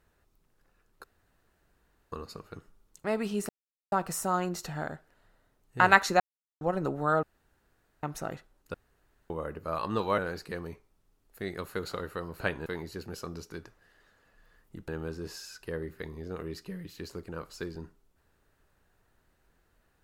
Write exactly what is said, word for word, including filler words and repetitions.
or something. Maybe he's like assigned to her. Yeah. And actually, that what in the world campsite? I'm worried about. I'm not worried about it, scare me. I think I'll feel sorry for him. I think he's just misunderstood. You put him as this scary thing. He's not really scary. He's just looking out for Susan.